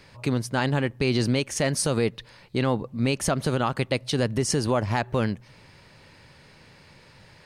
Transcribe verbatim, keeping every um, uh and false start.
documents, nine hundred pages, make sense of it, you know, make some sort of an architecture that this is what happened.